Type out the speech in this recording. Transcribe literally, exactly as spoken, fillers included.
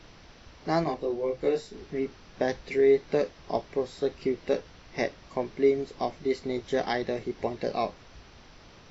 None of the workers repatriated or prosecuted had complaints of this nature either, he pointed out.